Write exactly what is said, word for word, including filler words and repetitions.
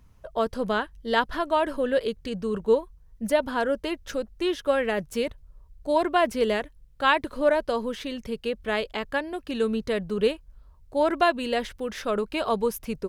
অথবা লাফাগড় হল একটি দুর্গ, যা ভারতের ছত্তিশগড় রাজ্যের কোরবা জেলার কাঠঘোরা তহসিল থেকে প্রায় একান্ন কিলোমিটার দূরে, কোরবা বিলাসপুর সড়কে অবস্থিত।